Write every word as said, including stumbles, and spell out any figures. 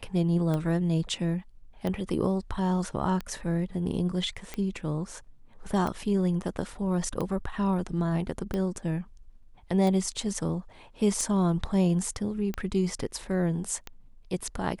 Can any lover of nature enter the old piles of Oxford and the English cathedrals without feeling that the forest overpowered the mind of the builder, and that his chisel, his saw and plane still reproduced its ferns, its bygone